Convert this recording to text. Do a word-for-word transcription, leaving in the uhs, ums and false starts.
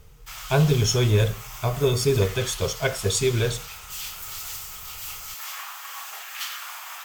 Andrew Sawyer ha producido textos accesibles